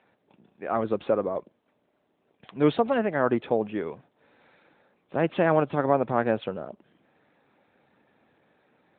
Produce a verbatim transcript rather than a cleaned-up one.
I was upset about. There was something I think I already told you. Did I say I want to talk about on the podcast or not?